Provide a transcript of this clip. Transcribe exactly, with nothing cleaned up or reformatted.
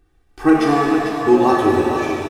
Predrag Bulatovic.